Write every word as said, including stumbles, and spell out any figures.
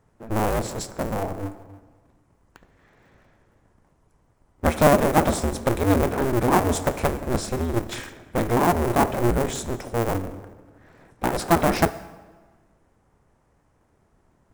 neues ist geworden. Ich möchte den Gottesdienst beginnen mit einem Glaubensbekenntnislied. Wir glauben Gott im höchsten Thron. Da ist Gott der Schöpfer.